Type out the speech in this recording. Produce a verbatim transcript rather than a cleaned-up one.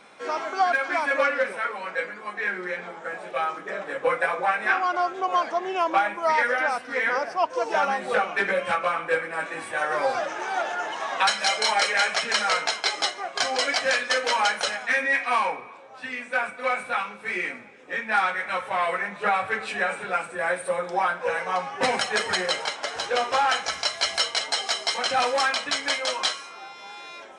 Anyhow, Jesus do a song for him. He now get no forward in traffic. She has last year I saw one time and bust the place. The man. But I one thing we know.